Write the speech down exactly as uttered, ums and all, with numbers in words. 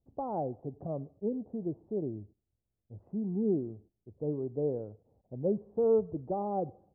spies had come into the city, and she knew that they were there. And they served the God